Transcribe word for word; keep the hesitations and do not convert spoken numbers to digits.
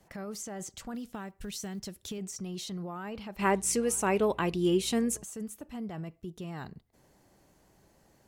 Co says twenty-five percent of kids nationwide have had suicidal ideations since the pandemic began.